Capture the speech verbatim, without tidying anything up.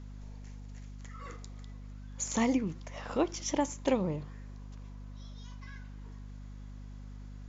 салют хочешь растрою